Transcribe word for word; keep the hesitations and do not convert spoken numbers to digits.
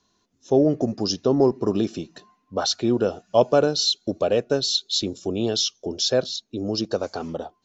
Fou un compositor molt prolífic, va escriure òperes, operetes, simfonies, concerts i música de cambra.